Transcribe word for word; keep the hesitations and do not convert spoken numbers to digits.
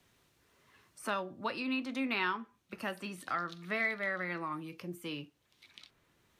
So what you need to do now, because these are very, very, very long, you can see,